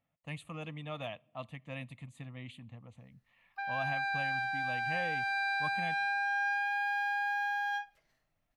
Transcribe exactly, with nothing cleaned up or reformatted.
Thanks for letting me know that. I'll take that into consideration type of thing. Or I have players be like, hey, what can I